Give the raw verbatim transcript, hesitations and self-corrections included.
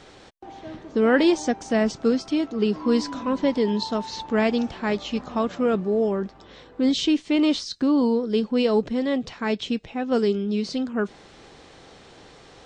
The early success boosted Li Hui's confidence of spreading Tai Chi culture abroad. When she finished school, Li Hui opened a Tai Chi pavilion using her